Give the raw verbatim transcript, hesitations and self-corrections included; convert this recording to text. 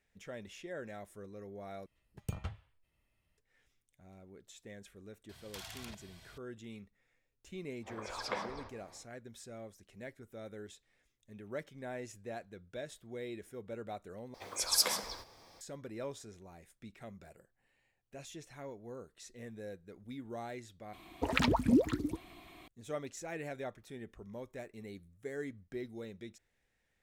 I'm trying to share now for a little while, uh, which stands for Lift Your Fellow Teens, and encouraging teenagers to really get outside themselves, to connect with others, and to recognize that the best way to feel better about their own life, somebody else's life, become better. That's just how it works, and that we rise by. And so I'm excited to have the opportunity to promote that in a very big way and big.